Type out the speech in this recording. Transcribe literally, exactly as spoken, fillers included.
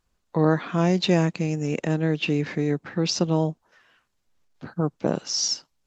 or hijacking the energy for your personal purpose.